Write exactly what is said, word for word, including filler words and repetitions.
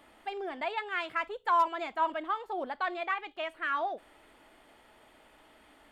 ไปเหมือนได้ยังไงคะที่จองมาเนี่ยจองเป็นห้องสูตรแล้วตอนนี้ได้เป็นเกสต์เฮาส์